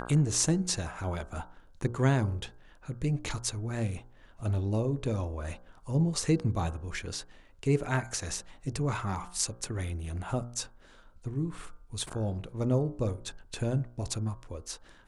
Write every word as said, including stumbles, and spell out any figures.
In the centre, however, the ground had been cut away, and a low doorway, almost hidden by the bushes, gave access into a half-subterranean hut. The roof was formed of an old boat turned bottom upwards,